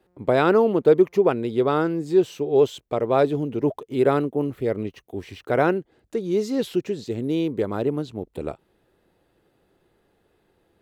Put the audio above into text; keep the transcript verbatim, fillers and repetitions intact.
بَیانو مُطٲبِق چھُ وننہٕ یِوان زِ سُہ اوس پروازِ ہُنٛد رُخ ایران کُن پھیرنٕچ کوٗشش کران تہٕ یہِ زِ سُہ چھُ ذہنی بٮ۪مارِ منٛز مُبتلا۔